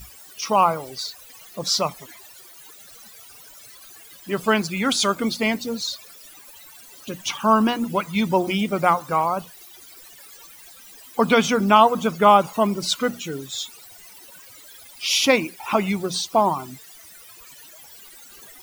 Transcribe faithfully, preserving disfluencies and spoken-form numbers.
trials of suffering. Dear friends, do your circumstances determine what you believe about God? Or does your knowledge of God from the Scriptures shape how you respond